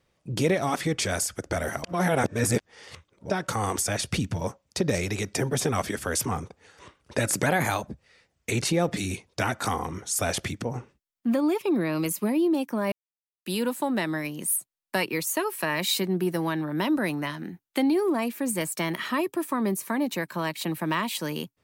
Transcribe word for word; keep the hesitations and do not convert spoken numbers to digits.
Get it off your chest with BetterHelp. Go ahead and visit BetterHelp.com slash people today to get ten percent off your first month. That's BetterHelp, H-E-L-P dot com slash people. The living room is where you make life beautiful memories. But your sofa shouldn't be the one remembering them. The new life-resistant, high-performance furniture collection from Ashley